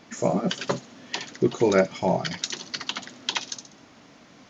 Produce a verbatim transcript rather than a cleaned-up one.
five. We'll call that high.